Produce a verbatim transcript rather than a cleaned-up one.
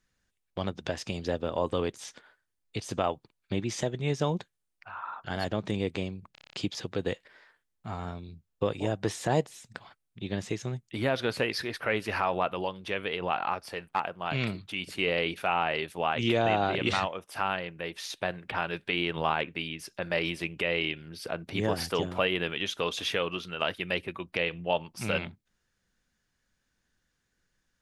one of the best games ever, although it's it's about maybe seven years old, Ah, and I don't think a game keeps up with it. Um, but yeah, well, besides, go on, you gonna say something? yeah, I was gonna say it's it's crazy how like the longevity, like I'd say that in like Mm. G T A five, like the Yeah, the yeah, amount of time they've spent kind of being like these amazing games and people are yeah, still yeah. playing them. It just goes to show, doesn't it? Like you make a good game once, then Mm.